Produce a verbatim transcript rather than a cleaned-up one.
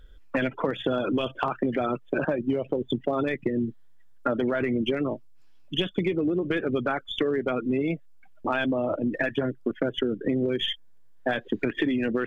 and of course, uh, love talking about uh, U F O Symphonic and uh, the writing in general. Just to give a little bit of a backstory about me, I'm uh, an adjunct professor of English at Pacific University